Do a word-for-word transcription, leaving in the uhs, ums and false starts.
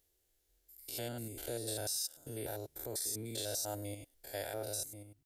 Kion pelas vi alproksimiĝas al mi kaj aŭdas min.